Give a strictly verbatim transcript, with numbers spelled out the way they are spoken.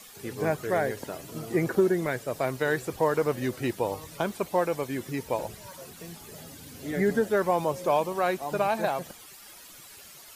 people, That's including right. yourself. Including myself. I'm very supportive of you people. I'm supportive of you people. Thank you. You deserve almost all the rights almost that I have.